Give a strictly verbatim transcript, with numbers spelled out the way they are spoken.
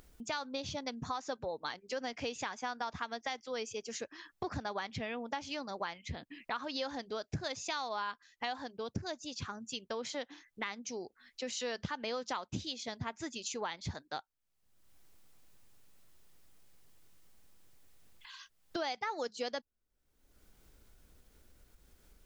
叫 Mission Impossible 嘛，你就能可以想象到他们在做一些就是不可能完成任务，但是又能完成，然后也有很多特效啊，还有很多特技场景都是男主就是他没有找替身，他自己去完成的。对，但我觉得